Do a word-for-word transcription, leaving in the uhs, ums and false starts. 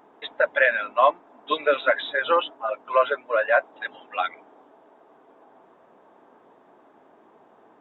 Aquesta pren el nom d'un dels accessos al clos emmurallat de Montblanc.